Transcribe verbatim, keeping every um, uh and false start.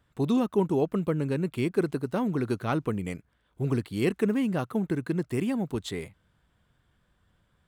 புது account open பண்ணுங்கன்னு கேக்கறதுக்கு தான் உங்களுக்கு கால் பண்ணினேன், உங்களுக்கு ஏற்கனவே இங்க அக்கவுண்ட் இருக்குன்னு தெரியாம போச்சே.